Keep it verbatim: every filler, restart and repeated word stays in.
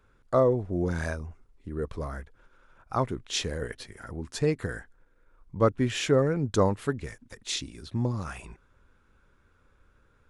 "Oh, well," he replied, "out of charity I will take her, but be sure and don't forget that she is mine."